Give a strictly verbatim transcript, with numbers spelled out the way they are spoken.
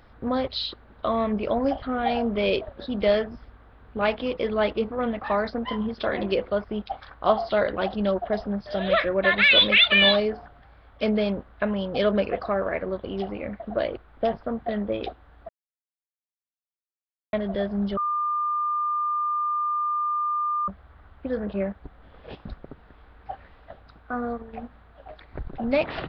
much. Um, the only time that he does like it is like if we're in the car or something, he's starting to get fussy. I'll start like, you know, pressing his stomach or whatever so it makes the noise. And then, I mean, it'll make the car ride a little easier. But that's something that kind of does enjoy. He doesn't care. Um, next